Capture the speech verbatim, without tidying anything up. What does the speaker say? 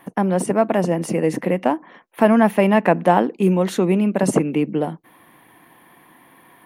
amb la seva presència discreta, fan una feina cabdal i molt sovint imprescindible.